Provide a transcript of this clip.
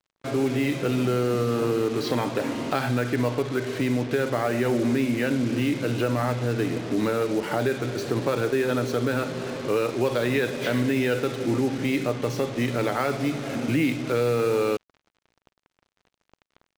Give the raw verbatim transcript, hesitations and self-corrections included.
لي الصنعة بتاعها. احنا كما قلت لك في متابعة يوميا للجماعات هذه وحالات الاستنفار هذه أنا نسميها وضعيات أمنية تدخل في التصدي العادي ل